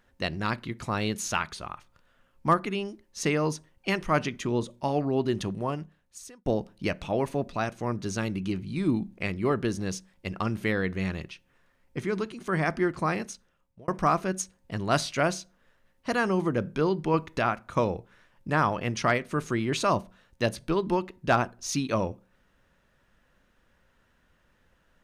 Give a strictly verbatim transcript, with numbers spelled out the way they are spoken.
that knock your clients' socks off. Marketing, sales, and project tools all rolled into one simple yet powerful platform designed to give you and your business an unfair advantage. If you're looking for happier clients, more profits, and less stress, head on over to build book dot co now and try it for free yourself. That's build book dot co.